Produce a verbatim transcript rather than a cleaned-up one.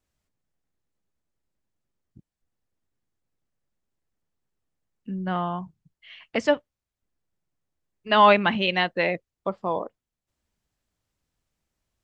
No, eso, no, imagínate, por favor.